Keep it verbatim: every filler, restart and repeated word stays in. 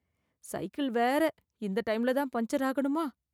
Cycle வேற இந்த டைம்ல தான் பஞ்சர் ஆகணுமா?